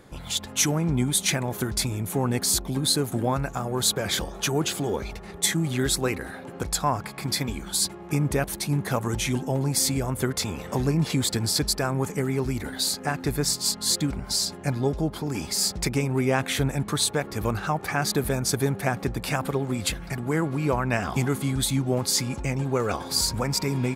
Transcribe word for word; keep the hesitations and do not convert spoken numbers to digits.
Join News Channel thirteen for an exclusive one-hour special. George Floyd, two years later. The talk continues. In-depth team coverage you'll only see on thirteen. Elaine Houston sits down with area leaders, activists, students, and local police to gain reaction and perspective on how past events have impacted the Capital Region and where we are now. Interviews you won't see anywhere else. Wednesday, May